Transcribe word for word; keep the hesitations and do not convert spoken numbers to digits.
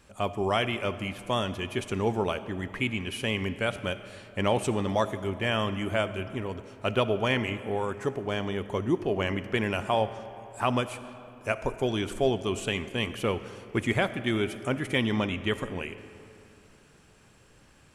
a variety of these funds. It's just an overlap. You're repeating the same investment, and also when the market goes down, you have the you know a double whammy or a triple whammy or quadruple whammy, depending on how how much that portfolio is full of those same things. So what you have to do is understand your money differently.